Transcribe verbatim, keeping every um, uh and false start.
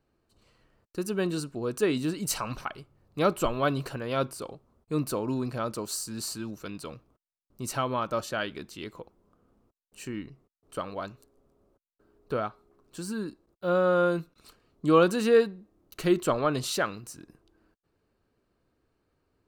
在这边就是不会，这里就是一长排，你要转弯，你可能要走用走路，你可能要走十、十五分钟，你才有办法到下一个街口去转弯。对啊，就是呃，有了这些可以转弯的巷子，